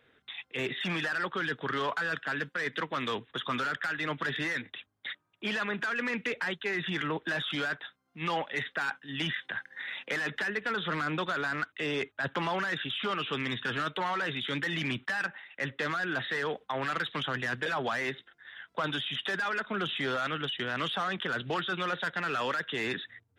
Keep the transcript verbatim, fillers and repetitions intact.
eh, similar a lo que le ocurrió al alcalde Petro cuando, pues, cuando era alcalde y no presidente. Y lamentablemente, hay que decirlo, la ciudad no está lista. El alcalde Carlos Fernando Galán eh, ha tomado una decisión, o su administración ha tomado la decisión de limitar el tema del aseo a una responsabilidad de la UAESP, cuando si usted habla con los ciudadanos, los ciudadanos saben que las bolsas no las sacan a la hora que es,